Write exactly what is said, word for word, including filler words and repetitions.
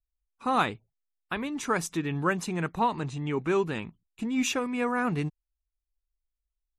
Hi, I'm interested in renting an apartment in your building. Can you show me around in